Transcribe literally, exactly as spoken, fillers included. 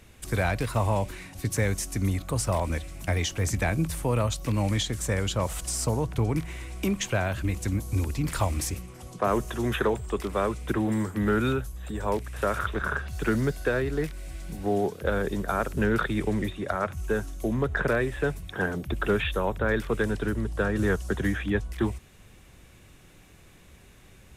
der Erde kann haben, erzählt Mirko Sahner. Er ist Präsident der Astronomischen Gesellschaft Solothurn im Gespräch mit dem Nurdin Kamsi. Weltraumschrott oder Weltraummüll sind hauptsächlich Trümmerteile, die äh, in Erdnähe um unsere Erde herumkreisen. Ähm, der grösste Anteil von diesen Trümmerteilen, etwa drei Viertel,